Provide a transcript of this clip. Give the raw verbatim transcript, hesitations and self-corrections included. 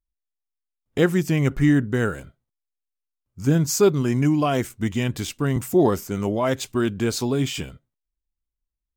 Everything appeared barren. Then suddenly new life began to spring forth in the widespread desolation.